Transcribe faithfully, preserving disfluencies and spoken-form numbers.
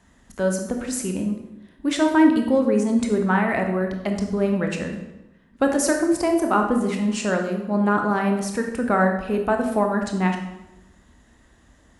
those of the preceding, we shall find equal reason to admire Edward and to blame Richard. But the circumstance of opposition surely will not lie in the strict regard paid by the former to national